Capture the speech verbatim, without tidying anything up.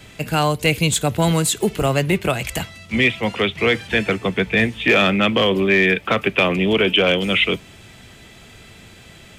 kao tehnička pomoć u provedbi projekta. Mi smo kroz projekt Centar kompetencija nabavili kapitalni uređaj u našoj